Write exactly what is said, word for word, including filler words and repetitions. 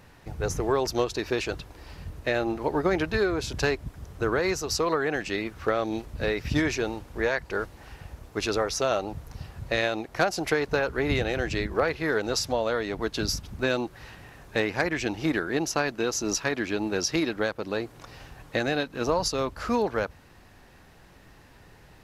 That's the world's most efficient. And what we're going to do is to take the rays of solar energy from a fusion reactor, which is our sun, and concentrate that radiant energy right here in this small area, which is then a hydrogen heater. Inside this is hydrogen that's heated rapidly, and then it is also cooled rapidly.